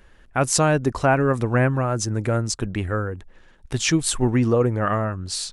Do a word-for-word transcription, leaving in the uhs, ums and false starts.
Outside, the clatter of the ramrods in the guns could be heard. The troops were reloading their arms.